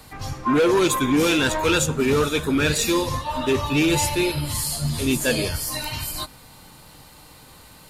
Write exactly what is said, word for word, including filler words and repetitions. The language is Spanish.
Luego estudió en la Escuela Superior de Comercio de Trieste, en Italia.